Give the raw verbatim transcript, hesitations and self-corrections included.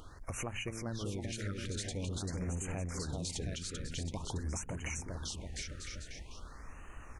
A flashing memory of characters turns in one's head for an instant, in backward inspection.